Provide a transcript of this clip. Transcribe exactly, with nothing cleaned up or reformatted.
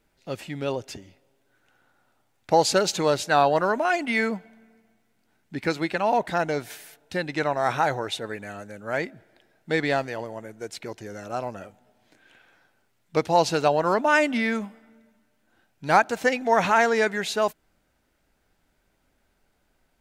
of humility. Paul says to us, now I want to remind you, because we can all kind of tend to get on our high horse every now and then, right? Maybe I'm the only one that's guilty of that. I don't know. But Paul says, I want to remind you not to think more highly of yourself